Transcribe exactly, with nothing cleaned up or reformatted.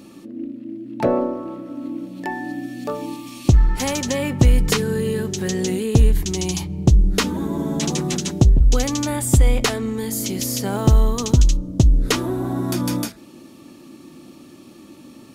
Hey baby, do you believe me when I say I miss you so?